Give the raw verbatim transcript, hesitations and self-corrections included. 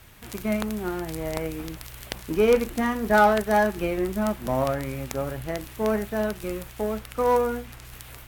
The gang on a yay. Gave it ten dollars, I'll give him no more. You go to headquarters, I'll give you four score.